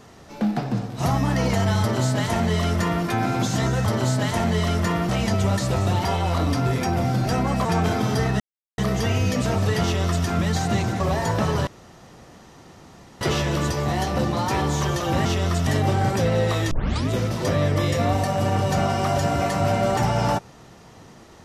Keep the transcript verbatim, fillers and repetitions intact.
Harmony and understanding, civic understanding, the interest abounding. No more than living in dreams of visions, mystic revelations, and the mind's solutions liberations, Aquarius.